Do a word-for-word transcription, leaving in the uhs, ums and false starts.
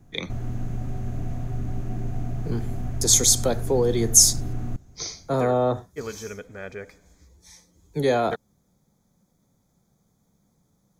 Mm, disrespectful idiots. Uh, illegitimate magic. Yeah.